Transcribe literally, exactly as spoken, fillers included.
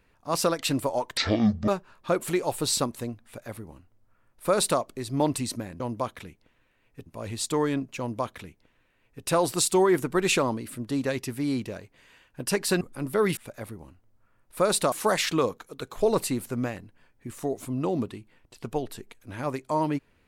Our selection for October hopefully offers something for everyone. First up is Monty's Men, John Buckley, written by historian John Buckley. It tells the story of the British Army from D-Day to V E Day and takes an and very for everyone. First up, fresh look at the quality of the men who fought from Normandy to the Baltic and how the army